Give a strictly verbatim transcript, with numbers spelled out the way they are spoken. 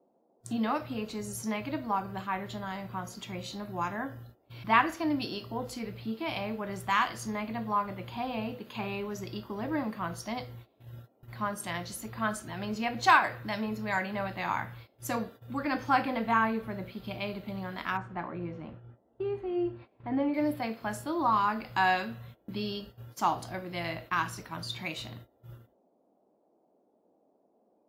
You know what pH is? It's a negative log of the hydrogen ion concentration of water. That is going to be equal to the pKa. What is that? It's a negative log of the Ka. The Ka was the equilibrium constant. Constant, I just said constant. That means you have a chart. That means we already know what they are. So we're going to plug in a value for the pKa depending on the acid that we're using. Easy. And then you're going to say plus the log of the salt over the acid concentration.